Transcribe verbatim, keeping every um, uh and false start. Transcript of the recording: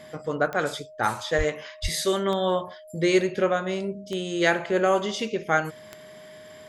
affondata la città, cioè ci sono dei ritrovamenti archeologici che fanno